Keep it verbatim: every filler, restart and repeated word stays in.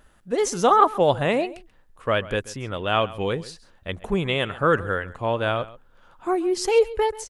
"This is awful, Hank!" cried Betsy in a loud voice, and Queen Anne heard her and called out, "Are you safe, Betsy?"